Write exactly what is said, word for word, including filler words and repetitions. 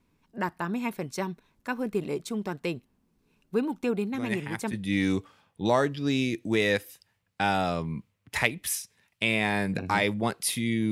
đạt tám mươi hai phần trăm, cao hơn tỷ lệ chung toàn tỉnh. Với mục tiêu đến năm hai không không không, largely with um, types, and mm-hmm. I want to